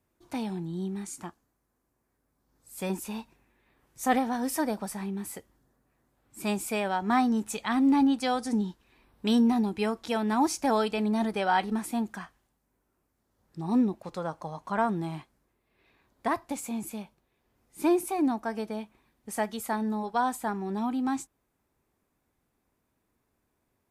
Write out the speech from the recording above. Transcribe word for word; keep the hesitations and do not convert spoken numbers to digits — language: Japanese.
たように言いました。先生、それは嘘でございます。先生は毎日あんなに上手にみんなの病気を治しておいでになるではありませんか。何のことだかわからんね。だって先生、先生のおかげでうさぎさんのおばあさんも治りました。